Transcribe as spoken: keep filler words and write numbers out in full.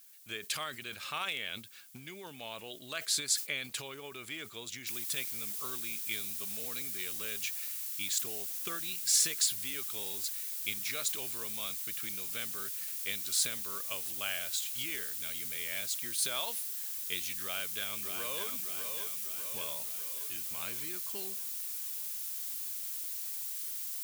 The targeted high-end, newer model Lexus and Toyota vehicles, usually taking them early in the morning. They allege he stole thirty-six vehicles in just over a month between November and December of last year. Now, you may ask yourself, as you drive down the drive road, down, drive road, down the road, well, is my vehicle